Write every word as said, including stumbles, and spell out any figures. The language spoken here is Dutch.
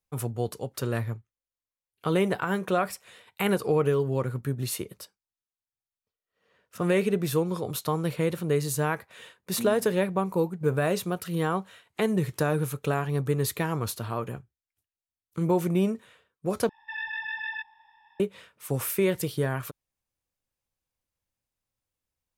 een verbod op te leggen. Alleen de aanklacht en het oordeel worden gepubliceerd. Vanwege de bijzondere omstandigheden van deze zaak besluit de rechtbank ook het bewijsmateriaal en de getuigenverklaringen binnenskamers te houden. En bovendien wordt dat voor veertig jaar